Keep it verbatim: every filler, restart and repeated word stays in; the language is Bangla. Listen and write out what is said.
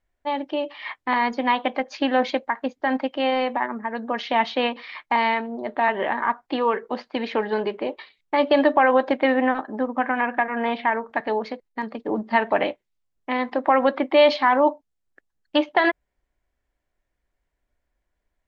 আর কি আহ, যে নায়িকাটা ছিল সে পাকিস্তান থেকে বা- ভারতবর্ষে আসে আম, তার আত্মীয় অস্থি বিসর্জন দিতে। আহ, কিন্তু পরবর্তীতে বিভিন্ন দুর্ঘটনার কারণে শাহরুখ তাকে ও সেখান থেকে উদ্ধার করে। আহ, তো পরবর্তীতে শাহরুখ পাকিস্তানে